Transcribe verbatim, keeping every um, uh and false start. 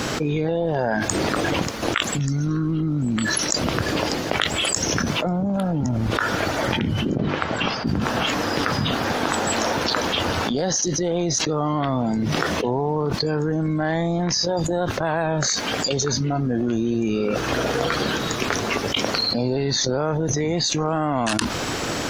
Yeah. Mm. Mm. Yesterday's gone, all the remains of the past is just memory. It is love that is strong.